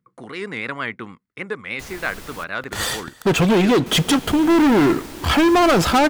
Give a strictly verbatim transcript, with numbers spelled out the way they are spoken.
저도 이게 직접 통보를 할 만한 사,